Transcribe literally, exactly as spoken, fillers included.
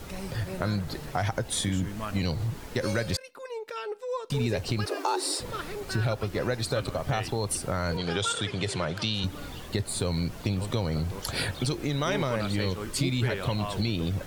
and I had to, you know, get registered. T D that came to us to help us get registered, took our passports, and you know, just so you can get some I D, get some things going. And so in my mind, you know, T D had come to me